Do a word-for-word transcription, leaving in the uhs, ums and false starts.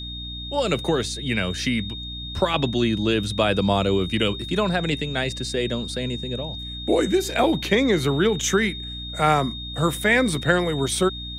Well, and of course, you know, she b- probably lives by the motto of, you know, if you don't have anything nice to say, don't say anything at all. Boy, this Elle King is a real treat. Um, her fans apparently were certain.